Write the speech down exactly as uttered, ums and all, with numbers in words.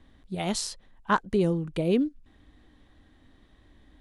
Yes, at the old game.